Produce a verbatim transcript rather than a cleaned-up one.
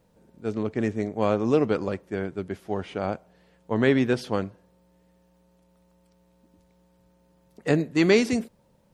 doesn't look anything, well, a little bit like the, the before shot. Or maybe this one. And the amazing